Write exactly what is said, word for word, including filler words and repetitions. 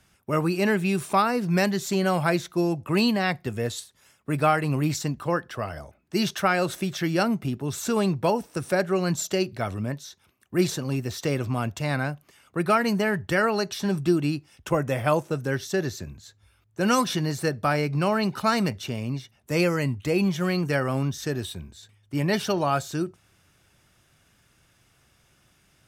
where we interview five Mendocino High School Green activists regarding recent court trial. These trials feature young people suing both the federal and state governments, recently the state of Montana, regarding their dereliction of duty toward the health of their citizens. The notion is that by ignoring climate change, they are endangering their own citizens. The initial lawsuit